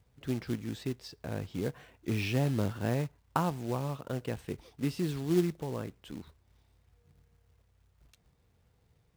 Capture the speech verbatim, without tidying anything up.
to introduce it uh, here. J'aimerais avoir un café. This is really polite too.